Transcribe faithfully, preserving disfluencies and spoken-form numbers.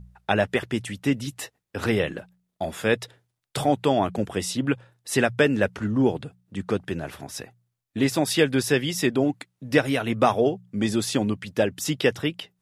à la perpétuité dite réelle. En fait, trente ans incompressibles, c'est la peine la plus lourde du code pénal français. L'essentiel de sa vie, c'est donc derrière les barreaux, mais aussi en hôpital psychiatrique,